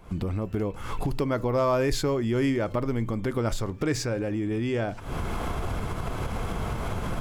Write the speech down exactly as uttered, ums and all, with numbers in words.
¿no? Pero justo me acordaba de eso y hoy aparte me encontré con la sorpresa de la librería